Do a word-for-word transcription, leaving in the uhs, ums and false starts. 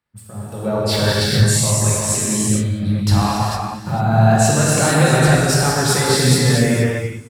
from the Well Church in Salt Lake City, Utah. Uh, so let's dive in. Let's have this conversation today